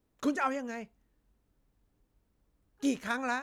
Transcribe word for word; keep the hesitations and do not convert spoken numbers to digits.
คุณจะเอายังไงกี่ครั้งละ